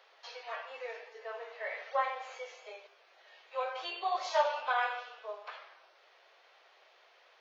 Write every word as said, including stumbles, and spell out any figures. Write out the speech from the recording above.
She didn't want either of them to go with her, and Gwen insisted. Your people shall be my people.